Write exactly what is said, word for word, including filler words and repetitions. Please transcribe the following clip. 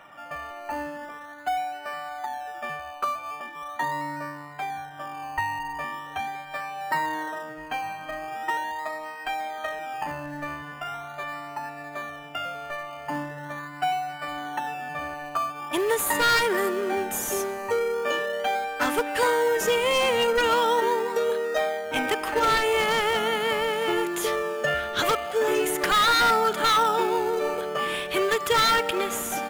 In the silence of a cozy room, in the quiet of a place called home, in the darkness